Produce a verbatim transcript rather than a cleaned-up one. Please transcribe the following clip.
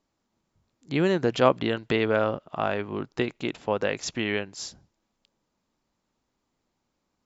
even if the job didn't pay well I would take it for the experience